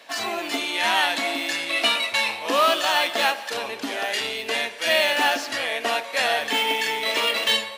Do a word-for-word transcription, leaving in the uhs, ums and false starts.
Όλα κι αυτόν πια είναι περασμένο καλή.